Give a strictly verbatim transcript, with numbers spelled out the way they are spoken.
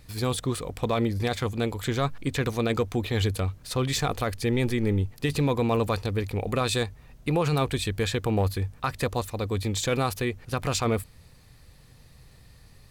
w związku z obchodami Dnia Czerwonego Krzyża i Czerwonego Półksiężyca. Są liczne atrakcje, m in dzieci mogą malować na wielkim obrazie i można nauczyć się pierwszej pomocy. Akcja potrwa do godziny czternastej. Zapraszamy.